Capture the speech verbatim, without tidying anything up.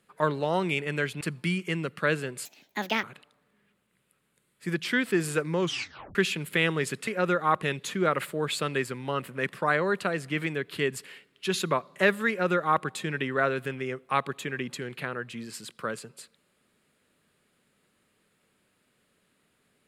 are longing, and there's to be in the presence of God. See, the truth is, is that most Christian families, the other option two out of four Sundays a month, and they prioritize giving their kids just about every other opportunity rather than the opportunity to encounter Jesus' presence.